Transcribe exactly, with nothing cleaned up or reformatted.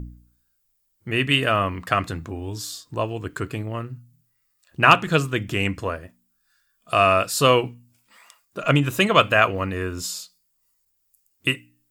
Maybe um, Compton Bulls level, the cooking one. Not because of the gameplay. Uh, so, I mean, the thing about that one is, it